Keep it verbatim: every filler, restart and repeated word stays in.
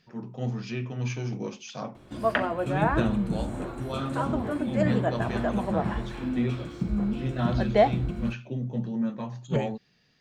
por convergir com os seus gostos, sabe? No 먹어보자. entanto, o 나도 handball 그런데 때리는 것 같다. eventualmente 보자, é uma 먹어봐봐. prática desportiva, ginásio 어때? sim, mas como complemento ao futebol